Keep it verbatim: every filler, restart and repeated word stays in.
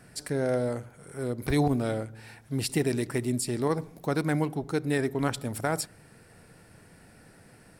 că împreună misterele credinței lor, cu atât mai mult cu cât ne recunoaștem frați.